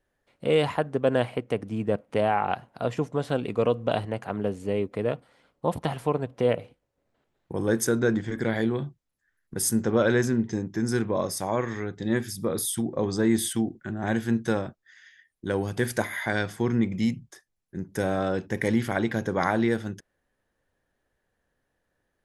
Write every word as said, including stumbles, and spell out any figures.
إيه، حد بنى حتة جديدة بتاع، اشوف مثلا الايجارات بقى هناك عاملة ازاي وكده، وافتح الفرن بتاعي. والله تصدق دي فكرة حلوة. بس انت بقى لازم تن- تنزل بأسعار تنافس بقى السوق او زي السوق. انا عارف انت لو هتفتح فرن جديد، انت التكاليف عليك هتبقى عالية، فانت